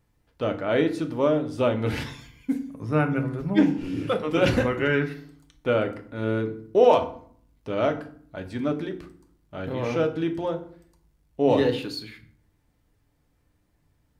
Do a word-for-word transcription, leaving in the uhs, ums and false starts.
Так, а эти два замерли. Замерли, ну, что ты предлагаешь? Так, о! Так, один отлип. Ариша отлипла. О! Я сейчас еще.